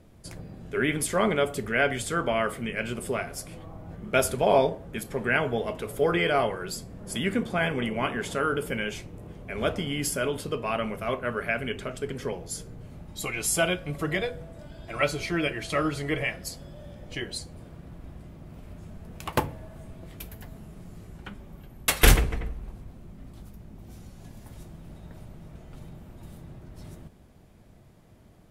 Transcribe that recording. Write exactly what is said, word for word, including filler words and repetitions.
They're even strong enough to grab your Sir-Bar from the edge of the flask. Best of all, it's programmable up to forty-eight hours, so you can plan when you want your starter to finish and let the yeast settle to the bottom without ever having to touch the controls. So just set it and forget it, and rest assured that your starter's in good hands. Cheers.